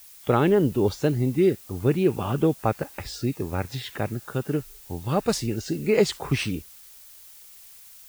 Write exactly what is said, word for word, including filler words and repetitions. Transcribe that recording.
پرانین دوستن ہندِ ؤری وادو پتہٕ اسہِ سۭتۍ ورزش کرنہٕ خٲطرٕ واپس ینہٕ سۭتۍ گٔیہِ اسہِ خوشی۔